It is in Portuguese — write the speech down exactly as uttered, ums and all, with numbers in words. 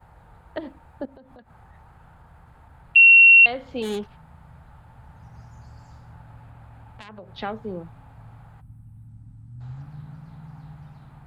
É sim. Tá bom, tchauzinho.